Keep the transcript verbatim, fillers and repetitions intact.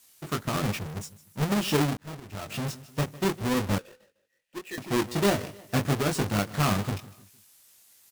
For car insurance, only show you coverage options that fit your budget. Get your quote today at Progressive dot com.